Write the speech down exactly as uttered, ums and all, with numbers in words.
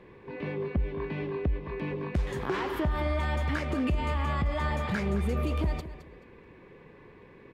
I fly like paper, get high like planes. If you catch